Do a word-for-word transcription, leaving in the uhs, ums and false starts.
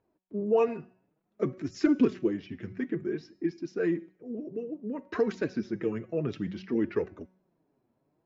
one of the simplest ways you can think of this is to say, what processes are going on as we destroy tropical